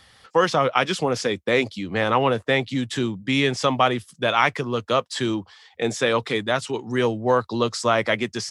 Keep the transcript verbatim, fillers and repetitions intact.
First, I, I just want to say thank you, man. I want to thank you to being somebody that I could look up to and say, okay, that's what real work looks like. I get to